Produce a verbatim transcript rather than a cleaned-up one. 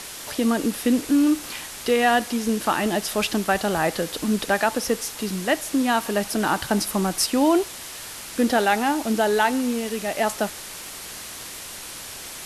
jemanden finden, der diesen Verein als Vorstand weiterleitet. Und da gab es jetzt diesem letzten Jahr vielleicht so eine Art Transformation. Günter Langer, unser langjähriger erster